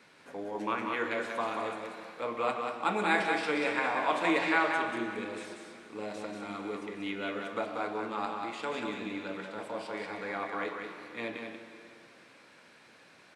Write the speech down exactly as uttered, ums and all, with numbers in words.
four, mine here has five, blah, blah, blah. I'm going to actually show you how. I'll tell you how to do this lesson uh, with your knee levers, but I will not be showing you the knee lever stuff. I'll show you how they operate. And, and